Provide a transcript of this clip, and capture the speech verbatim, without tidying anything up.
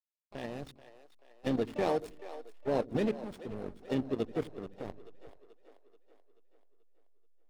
and the shelf brought many customers into the Crystal Shop.